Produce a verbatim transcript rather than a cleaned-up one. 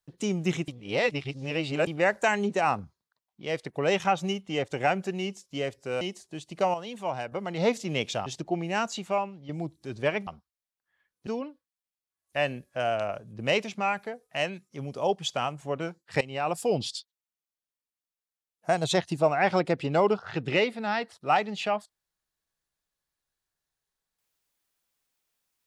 Het team Digitali, hè? Die, die werkt daar niet aan. Die heeft de collega's niet, die heeft de ruimte niet, die heeft uh, niet. Dus die kan wel een inval hebben, maar die heeft hier niks aan. Dus de combinatie van, je moet het werk doen en uh, de meters maken en je moet openstaan voor de geniale vondst. En dan zegt hij van, eigenlijk heb je nodig gedrevenheid, Leidenschaft.